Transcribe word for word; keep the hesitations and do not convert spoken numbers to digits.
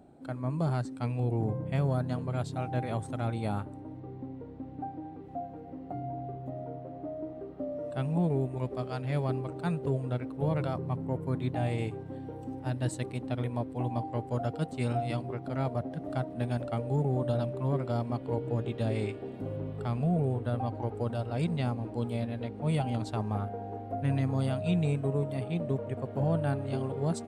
akan membahas kanguru, hewan yang berasal dari Australia. Kanguru merupakan hewan berkantung dari keluarga Macropodidae. Ada sekitar lima puluh makropoda kecil yang berkerabat dekat dengan kanguru dalam keluarga Macropodidae. Kanguru dan makropoda lainnya mempunyai nenek moyang yang sama. Nenek moyang ini dulunya hidup di pepohonan yang luas